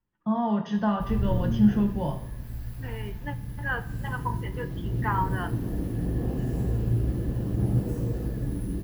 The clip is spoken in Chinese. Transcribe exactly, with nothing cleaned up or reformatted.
哦，我知道这个，我听说过。对，那那个那个风险就挺高的。